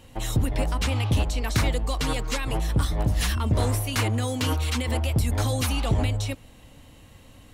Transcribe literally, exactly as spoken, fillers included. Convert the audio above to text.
Whip it up in the kitchen, I should've got me a Grammy. uh, I'm bossy, you know me, never get too cozy, don't mention